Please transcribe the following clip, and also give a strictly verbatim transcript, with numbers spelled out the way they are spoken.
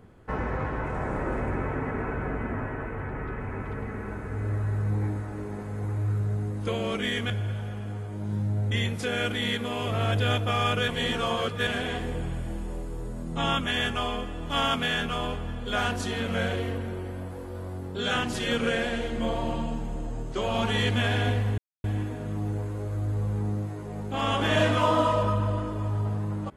Dorime, interimo ad appare minode, ameno, ameno, lancire, lanciremo, dorime.